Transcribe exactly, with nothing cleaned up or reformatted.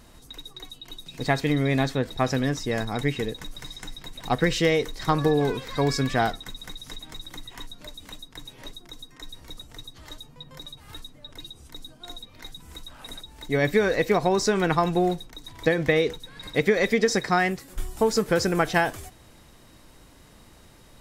The chat's been really nice for the past ten minutes. Yeah, I appreciate it. I appreciate humble, wholesome chat. Yo, if you're if you're wholesome and humble, don't bait. If you're if you're just a kind, wholesome person in my chat,